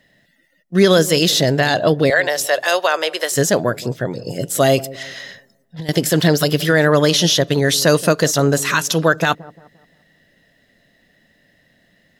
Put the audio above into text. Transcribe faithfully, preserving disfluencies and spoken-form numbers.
realization, that awareness that, oh, wow, maybe this isn't working for me. It's like, I think sometimes like if you're in a relationship and you're so focused on this has to work out